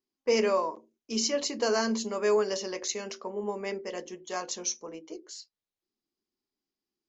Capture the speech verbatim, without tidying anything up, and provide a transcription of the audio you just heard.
Però, i si els ciutadans no veuen les eleccions com un moment per a jutjar els seus polítics?